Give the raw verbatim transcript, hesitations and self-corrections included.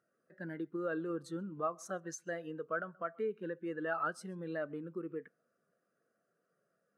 நடிப்பு அல்லு அர்ஜுன் பாக்ஸ் ஆஃபீஸில் இந்த படம் பட்டையை கிளப்பியதில் ஆச்சரியம் இல்லை அப்படின்னு குறிப்பிட்டு